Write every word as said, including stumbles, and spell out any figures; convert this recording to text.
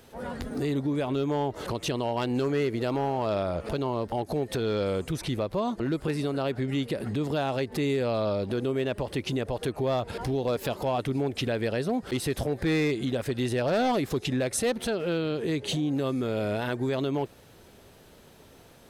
Et le gouvernement, quand il y en aura un de nommé, évidemment, euh, prenant en compte euh, tout ce qui ne va pas, le président de la République devrait arrêter euh, de nommer n'importe qui, n'importe quoi pour euh, faire croire à tout le monde qu'il avait raison. Il s'est trompé, il a fait des erreurs, il faut qu'il l'accepte euh, et qu'il nomme euh, un gouvernement